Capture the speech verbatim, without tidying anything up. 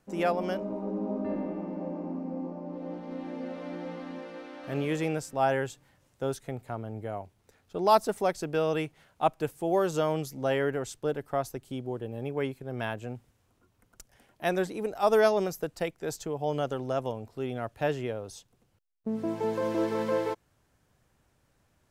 the element. And using the sliders, those can come and go. So lots of flexibility, up to four zones layered or split across the keyboard in any way you can imagine. And there's even other elements that take this to a whole nother level, including arpeggios.